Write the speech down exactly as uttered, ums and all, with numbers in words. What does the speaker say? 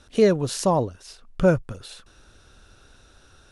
Here was solace, purpose.